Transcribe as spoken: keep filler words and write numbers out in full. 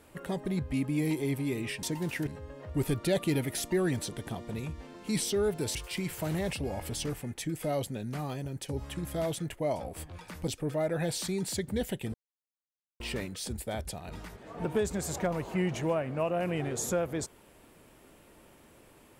company B B A Aviation Signature. With a decade of experience at the company, he served as Chief Financial Officer from two thousand nine until two thousand twelve, but his provider has seen significant change since that time. The business has come a huge way, not only in its service